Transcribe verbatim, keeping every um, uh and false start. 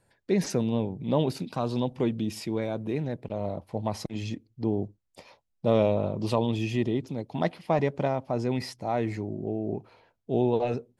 Pensando, não, se no caso não proibisse o E A D, né, para formação de- do, da- dos alunos de direito, né, como é que eu faria para fazer um estágio ou, ou